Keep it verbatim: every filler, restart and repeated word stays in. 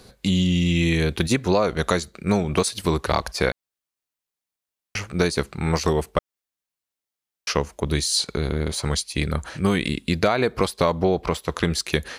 І тоді була якась, ну, досить велика акція. Десь я, можливо, вперше йшов кудись е, самостійно. Ну і, і далі просто або просто кримські